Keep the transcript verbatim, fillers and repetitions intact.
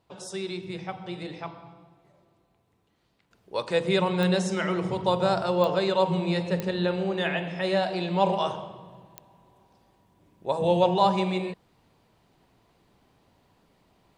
التقصير في حق ذي الحق. وكثيرا ما نسمع الخطباء وغيرهم يتكلمون عن حياء المرأة، وهو والله من